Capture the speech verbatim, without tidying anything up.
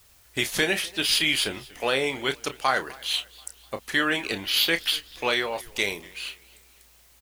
He finished the season playing with the Pirates, appearing in six playoff games.